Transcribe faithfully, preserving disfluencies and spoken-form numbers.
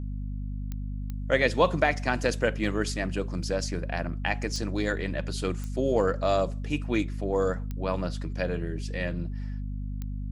All right, guys, welcome back to Contest Prep University. I'm Joe Klemczewski with Adam Atkinson. We are in episode four of Peak Week for wellness competitors. And